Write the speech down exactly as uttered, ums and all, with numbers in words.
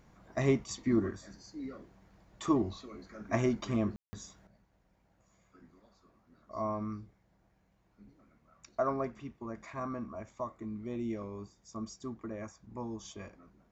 I hate disputers. Two, I hate campers. Um, I don't like people that comment my fucking videos, some stupid ass bullshit.